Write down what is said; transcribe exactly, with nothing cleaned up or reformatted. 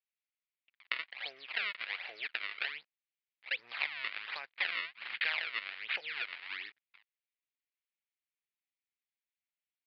好風同好颱風，紅磡文化街而家橫風橫雨。